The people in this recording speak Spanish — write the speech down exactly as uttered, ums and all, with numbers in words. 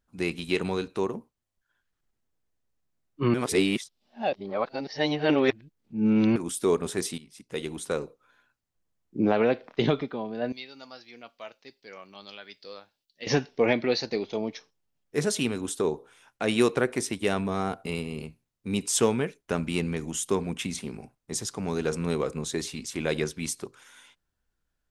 de Guillermo del Toro. Mm, No sé, ah, tiene bastantes años de no ver. Mm, me gustó, no sé si, si te haya gustado. la verdad, te digo que como me dan miedo, nada más vi una parte, pero no, no la vi toda. Esa, por ejemplo, esa te gustó mucho. Esa sí me gustó. Hay otra que se llama eh, Midsommar, también me gustó muchísimo. Esa es como de las nuevas, no sé si, si la hayas visto.